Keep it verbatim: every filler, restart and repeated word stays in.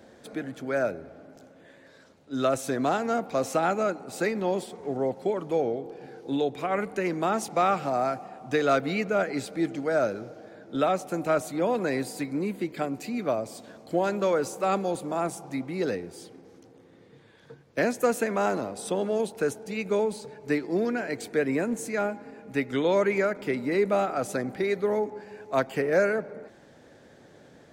espiritual. La semana pasada se nos recordó la parte más baja de la vida espiritual, las tentaciones significativas cuando estamos más débiles. Esta semana somos testigos de una experiencia de gloria que lleva a San Pedro a caer